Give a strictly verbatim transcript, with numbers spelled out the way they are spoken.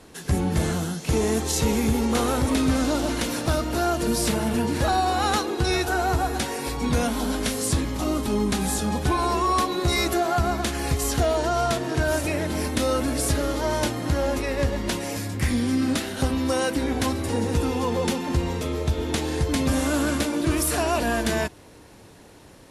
나겠지만 나 아파도 사랑합니다. 나 슬퍼도 웃어봅니다. 사랑해 너를 사랑해 그 한마디를 못해도 나를 사랑해.